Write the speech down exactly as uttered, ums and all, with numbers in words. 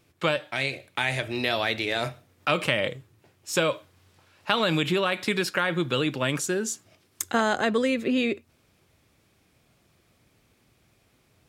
But I I have no idea. Okay. So, Helen, would you like to describe who Billy Blanks is? Uh, I believe he...